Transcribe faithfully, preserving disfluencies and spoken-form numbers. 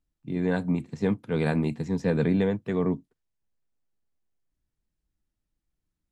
y de una administración, pero que la administración sea terriblemente corrupta.